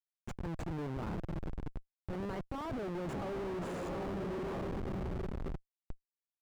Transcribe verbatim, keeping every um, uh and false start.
continue on. And my father was always